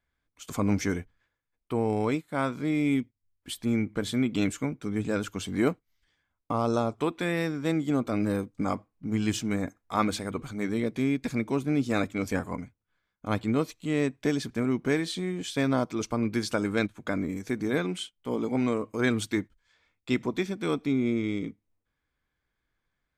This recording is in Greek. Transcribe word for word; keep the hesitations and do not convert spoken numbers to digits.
στο Phantom Fury. Το είχα δει στην περσινή Gamescom του δύο χιλιάδες είκοσι δύο, αλλά τότε δεν γινόταν να μιλήσουμε άμεσα για το παιχνίδι, γιατί τεχνικώς δεν είχε ανακοινωθεί ακόμη. Ανακοινώθηκε τέλη Σεπτεμβρίου πέρυσι σε ένα τέλος πάντων digital event που κάνει θρι ντι Realms, το λεγόμενο Realms Deep. Και υποτίθεται ότι